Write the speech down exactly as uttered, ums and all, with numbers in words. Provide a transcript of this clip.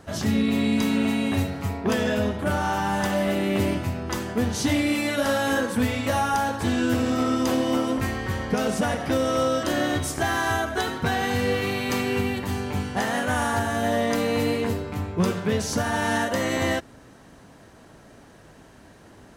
She will cry when she learns we are two, 'cause I couldn't stand the pain, and I would be sad if